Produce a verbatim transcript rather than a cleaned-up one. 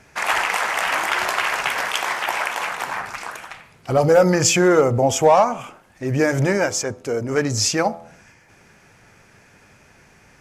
Alors, mesdames, messieurs, bonsoir et bienvenue à cette nouvelle édition